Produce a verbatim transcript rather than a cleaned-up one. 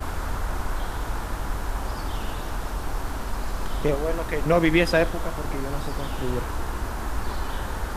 Qué bueno que no viví esa época porque yo no sé construir.